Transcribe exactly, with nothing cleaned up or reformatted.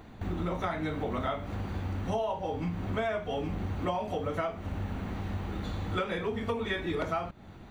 แล้วการเงินผมล่ะครับพ่อผมแม่ผมน้องผมล่ะครับแล้วไหนลูกที่ต้องเรียนอีกล่ะครับ